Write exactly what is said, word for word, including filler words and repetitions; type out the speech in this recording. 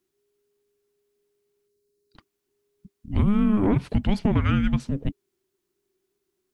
عارف كنت بسمع الأغاني دي بس ما كنت